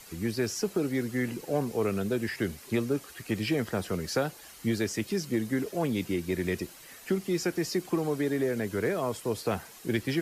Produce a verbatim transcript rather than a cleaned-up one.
yüzde sıfır virgül on oranında düştü. Yıllık tüketici enflasyonu ise yüzde sekiz virgül on yediye geriledi. Türkiye İstatistik Kurumu verilerine göre Ağustos'ta üretici